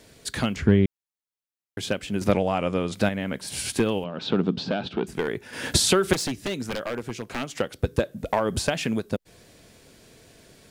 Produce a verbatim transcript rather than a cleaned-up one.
country. Perception is that a lot of those dynamics still are sort of obsessed with very surfacey things that are artificial constructs, but that our obsession with them